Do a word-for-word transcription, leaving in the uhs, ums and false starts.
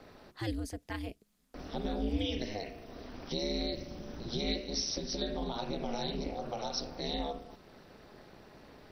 हल हो सकता है। हमें उम्मीद है कि ये इस सिलसिले को हम आगे बढ़ाएंगे और बढ़ा सकते हैं। और